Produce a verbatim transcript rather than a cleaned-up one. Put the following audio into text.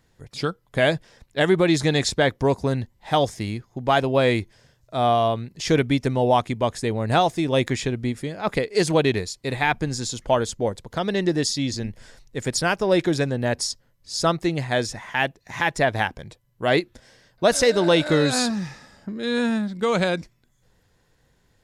Sure. Okay. Everybody's going to expect Brooklyn healthy, who, by the way, um, should have beat the Milwaukee Bucks. They weren't healthy. Lakers should have beat. Okay, is what it is. It happens. This is part of sports. But coming into this season, if it's not the Lakers and the Nets, something has had had to have happened, right? Let's say the Lakers. Uh, uh, go ahead.